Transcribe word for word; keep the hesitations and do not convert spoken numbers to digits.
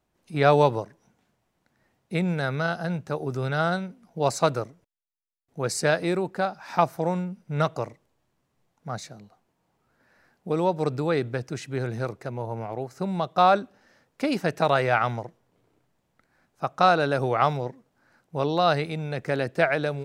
يا وبر إنما أنت أذنان وصدر وسائرك حفر نقر. ما شاء الله. والوبر دويبة تشبه الهر كما هو معروف. ثم قال كيف ترى يا عمرو؟ فقال له عمرو والله إنك لتعلم